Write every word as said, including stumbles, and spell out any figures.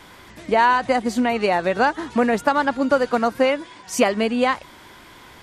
Ya te haces una idea, ¿verdad? Bueno, estaban a punto de conocer si Almería